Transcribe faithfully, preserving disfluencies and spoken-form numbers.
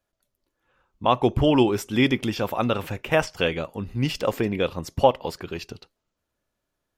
Marco Polo ist lediglich auf andere Verkehrsträger und nicht auf weniger Transport ausgerichtet.